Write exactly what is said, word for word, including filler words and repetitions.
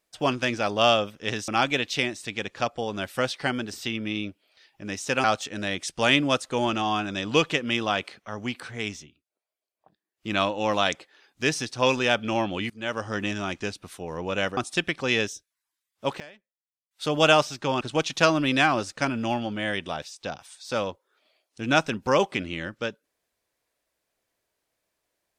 one of the things I love is when I get a chance to get a couple and they're first coming to see me and they sit on the couch and they explain what's going on and they look at me like, are we crazy? You know, or like, this is totally abnormal. You've never heard anything like this before or whatever. It's typically is, okay, so what else is going on? Because what you're telling me now is kind of normal married life stuff. So there's nothing broken here, but